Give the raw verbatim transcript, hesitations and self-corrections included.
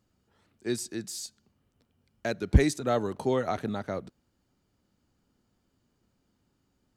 It's it's at the pace that I record, I can knock out